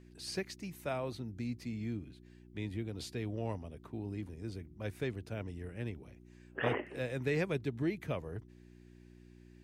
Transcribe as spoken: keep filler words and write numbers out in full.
sixty thousand B T Us means you're going to stay warm on a cool evening. This is a, my favorite time of year anyway. But, and they have a debris cover